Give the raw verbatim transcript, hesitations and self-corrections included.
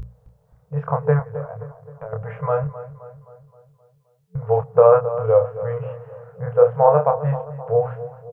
This content with the establishment voted to the fringe, with the smaller parties both